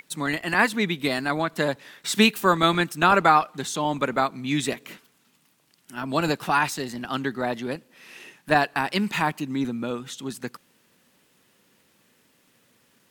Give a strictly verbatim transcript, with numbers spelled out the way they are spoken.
this morning. And as we begin, I want to speak for a moment, not about the psalm, but about music. Um, one of the classes in undergraduate that uh, impacted me the most was the